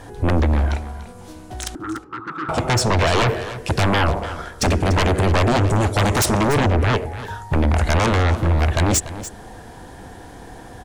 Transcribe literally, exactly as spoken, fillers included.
mendengar. Kita sebagai ayah, kita mau jadi pribadi-pribadi yang punya kualitas mendengar yang baik, mendengarkan anak, mendengarkan istri.